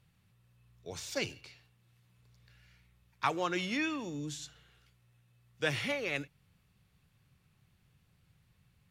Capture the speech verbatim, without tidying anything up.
or think. I want to use the hand